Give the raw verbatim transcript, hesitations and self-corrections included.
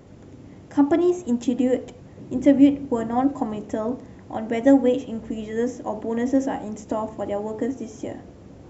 companies interviewed were noncommittal on whether wage increases or bonuses are in store for their workers this year